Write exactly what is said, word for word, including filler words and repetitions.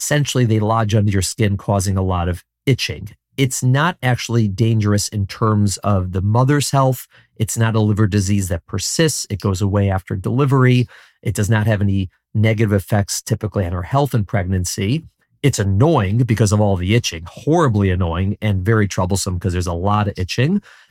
essentially they lodge under your skin, causing a lot of itching. It's not actually dangerous in terms of the mother's health. It's not a liver disease that persists. It goes away after delivery. It does not have any negative effects typically on our health in pregnancy. It's annoying because of all the itching, horribly annoying and very troublesome because there's a lot of itching.